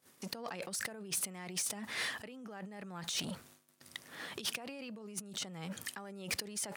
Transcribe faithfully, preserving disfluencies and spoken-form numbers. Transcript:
ocitol aj Oscarový scenárista Ring Lardner mladší. Ich kariéry boli zničené, ale niektorí sa